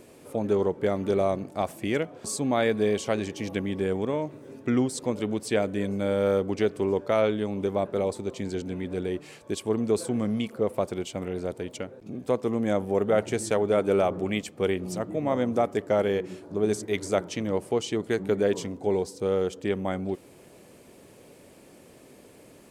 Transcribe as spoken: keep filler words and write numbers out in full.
fond european de la AFIR. Suma e de șaizeci și cinci de mii de euro, plus contribuția din bugetul local, undeva pe la o sută cincizeci de mii de lei. Deci vorbim de o sumă mică față de ce am realizat aici. Toată lumea vorbea ce se audea de la bunici, părinți. Acum avem date care dovedesc exact cine au fost și eu cred că de aici încolo o să știe mai mult.